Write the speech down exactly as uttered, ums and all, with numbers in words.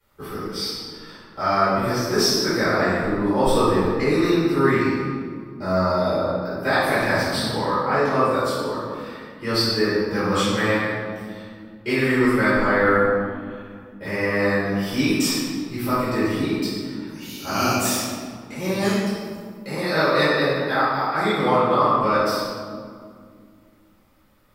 for this. Uh, because this is the guy who also did Alien three. Uh, that fantastic score. I love that score. He also did Demolition Man, Interview with Vampire, and Heat. He fucking did Heat. Heat. Uh, and and, uh, and, and uh, I can go on and on, but